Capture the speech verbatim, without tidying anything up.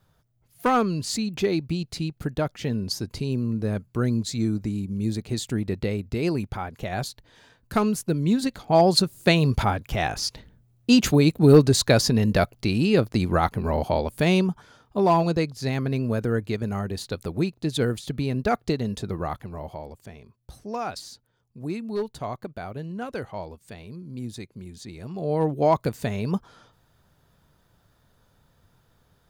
From C J B T Productions, the team that brings you the Music History Today Daily podcast, comes the Music Halls of Fame podcast. Each week, we'll discuss an inductee of the Rock and Roll Hall of Fame, along with examining whether a given artist of the week deserves to be inducted into the Rock and Roll Hall of Fame. Plus, we will talk about another Hall of Fame, Music Museum, or Walk of Fame,